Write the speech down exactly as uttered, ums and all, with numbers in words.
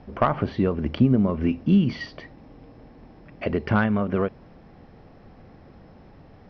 prophecy of the kingdom of the east at the time of the